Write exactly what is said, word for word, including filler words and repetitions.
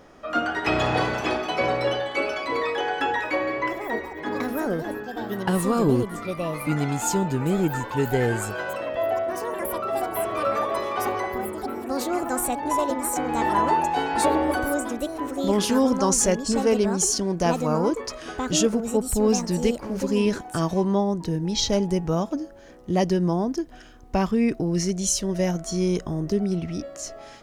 À voix haute, une émission de Meredith Ledez. Bonjour, dans cette nouvelle émission d'À voix haute, je vous propose de découvrir Bonjour, dans cette nouvelle émission d'À voix haute, je vous propose de découvrir un roman de Michel Desbordes, La Demande, paru aux éditions Verdier en deux mille huit.